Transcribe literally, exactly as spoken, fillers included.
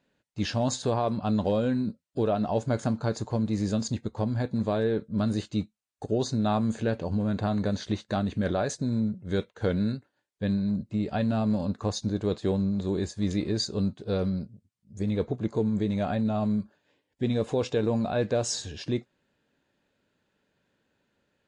die Chance zu haben, an Rollen oder an Aufmerksamkeit zu kommen, die sie sonst nicht bekommen hätten, weil man sich die großen Namen vielleicht auch momentan ganz schlicht gar nicht mehr leisten wird können, wenn die Einnahme- und Kostensituation so ist, wie sie ist und ähm, weniger Publikum, weniger Einnahmen, weniger Vorstellungen, all das schlägt